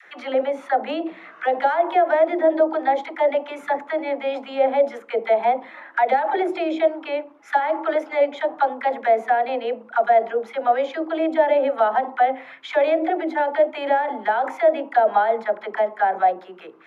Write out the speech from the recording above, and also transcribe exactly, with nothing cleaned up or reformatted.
जिले में सभी प्रकार के अवैध धंधों को नष्ट करने के सख्त निर्देश दिए हैं, जिसके तहत अडार पुलिस स्टेशन के सहायक पुलिस निरीक्षक पंकज बैसाने ने अवैध रूप से मवेशियों को ले जा रहे वाहन पर षड्यंत्र बिछाकर तेरह लाख से अधिक का माल जब्त कर कार्रवाई की गई।